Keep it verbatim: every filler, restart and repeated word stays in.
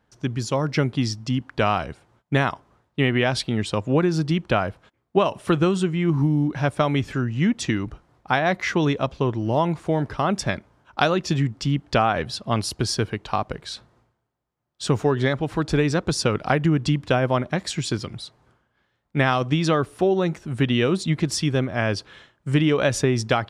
The Bizarre Junkies Deep Dive. Now, you may be asking yourself, what is a deep dive? Well, for those of you who have found me through YouTube, I actually upload long-form content. I like to do deep dives on specific topics. So for example, for today's episode, I do a deep dive on exorcisms. Now, these are full-length videos. You could see them as video essays, documentaries,